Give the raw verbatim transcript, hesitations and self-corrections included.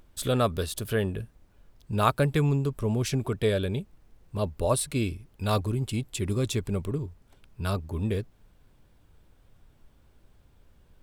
ఆఫీసులో నా best friend నాకంటే ముందు ప్రమోషన్ కొట్టేయాలని మా బాస్కి నా గురించి చెడుగా చెప్పినప్పుడు నా గుండె